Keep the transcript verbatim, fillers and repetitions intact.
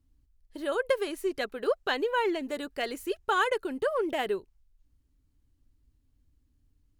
Road వేసేటప్పుడు పనివాళ్ళందరూ కలిసి పాడుకుంటూ ఉండారు.